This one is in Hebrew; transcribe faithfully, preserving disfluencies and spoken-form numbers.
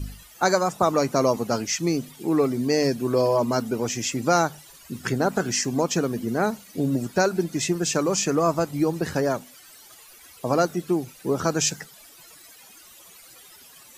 אגב, אף פעם לא הייתה לו עבודה רשמית, הוא לא לימד, הוא לא עמד בראש ישיבה. מבחינת הרשומות של המדינה, הוא מובטל בן תשעים ושלוש שלא עבד יום בחייו. אבל אל תטעו, הוא אחד השק...